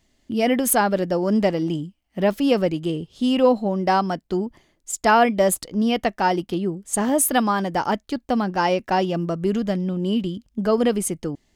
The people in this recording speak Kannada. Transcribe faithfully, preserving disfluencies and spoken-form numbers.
ಎರಡು ಸಾವಿರದ ಒಂದರಲ್ಲಿ ರಫಿಯವರಿಗೆ ಹೀರೋ ಹೋಂಡಾ ಮತ್ತು ಸ್ಟಾರ್‌ಡಸ್ಟ್ ನಿಯತಕಾಲಿಕೆಯು ಸಹಸ್ರಮಾನದ ಅತ್ಯುತ್ತಮ ಗಾಯಕ ಎಂಬ ಬಿರುದನ್ನು ನೀಡಿ ಗೌರವಿಸಿತು.